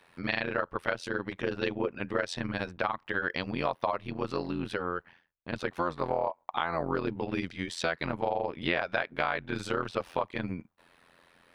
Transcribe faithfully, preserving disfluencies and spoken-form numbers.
mad at our professor because they wouldn't address him as doctor, and we all thought he was a loser. And it's like, first of all, I don't really believe you. Second of all, yeah, that guy deserves a fucking